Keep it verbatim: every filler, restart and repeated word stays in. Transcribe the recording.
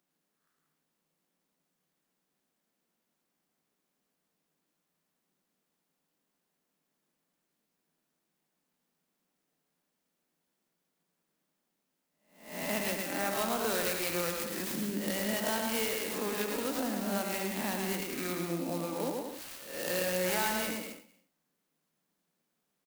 Kendi yorumum olur o.